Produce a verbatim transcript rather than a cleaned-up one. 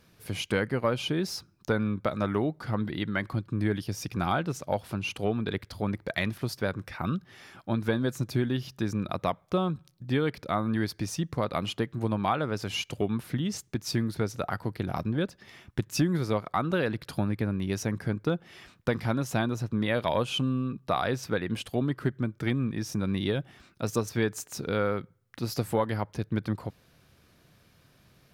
für Störgeräusche ist. Denn bei analog haben wir eben ein kontinuierliches Signal, das auch von Strom und Elektronik beeinflusst werden kann. Und wenn wir jetzt natürlich diesen Adapter direkt an einen U S B C-Port anstecken, wo normalerweise Strom fließt, beziehungsweise der Akku geladen wird, beziehungsweise auch andere Elektronik in der Nähe sein könnte, dann kann es sein, dass halt mehr Rauschen da ist, weil eben Stromequipment drinnen ist in der Nähe, als dass wir jetzt äh, das davor gehabt hätten mit dem Kopf.